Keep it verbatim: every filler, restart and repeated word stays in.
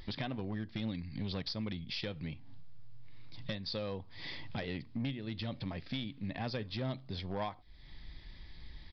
It was kind of a weird feeling. It was like somebody shoved me. And so I immediately jumped to my feet, and as I jumped, this rock